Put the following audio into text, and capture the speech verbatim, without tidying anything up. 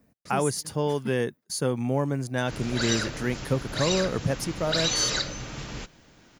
Please. I was told that so Mormons now can either drink Coca-Cola or Pepsi products.